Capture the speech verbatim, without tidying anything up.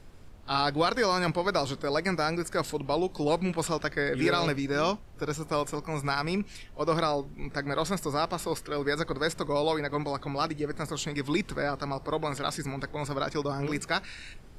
A Guardiola o ňom povedal, že to je legenda anglického futbalu. Klopp mu poslal také virálne video, ktoré sa stalo celkom známym. Odohral takmer osemsto zápasov, strelil viac ako dvesto gólov, inak on bol ako mladý devätnásťročník v Litve a tam mal problém s rasizmom, tak potom sa vrátil do Anglicka.